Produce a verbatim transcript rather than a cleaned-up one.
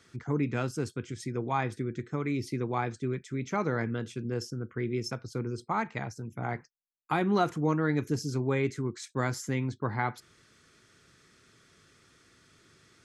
And Cody does this, but you see the wives do it to Cody. You see the wives do it to each other. I mentioned this in the previous episode of this podcast. In fact, I'm left wondering if this is a way to express things perhaps